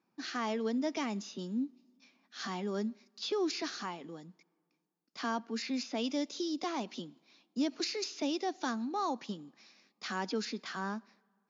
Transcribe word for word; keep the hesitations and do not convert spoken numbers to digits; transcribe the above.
海伦的感情，海伦就是海伦，她不是谁的替代品，也不是谁的仿冒品，她就是她，